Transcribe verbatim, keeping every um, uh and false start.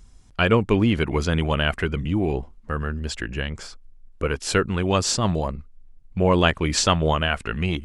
"I don't believe it was anyone after the mule," murmured Mister Jenks, "but it certainly was someone. More likely someone after me."